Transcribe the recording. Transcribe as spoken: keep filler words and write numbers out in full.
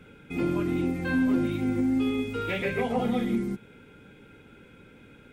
Company, company, get it, company.